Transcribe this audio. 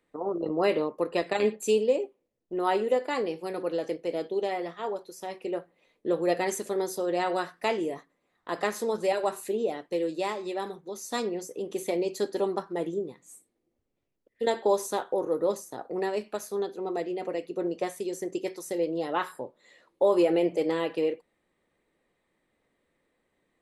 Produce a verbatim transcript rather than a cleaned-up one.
No, me muero, porque acá en Chile no hay huracanes. Bueno, por la temperatura de las aguas, tú sabes que los, los huracanes se forman sobre aguas cálidas. Acá somos de agua fría, pero ya llevamos dos años en que se han hecho trombas marinas. Una cosa horrorosa. Una vez pasó una tromba marina por aquí, por mi casa, y yo sentí que esto se venía abajo. Obviamente nada que ver.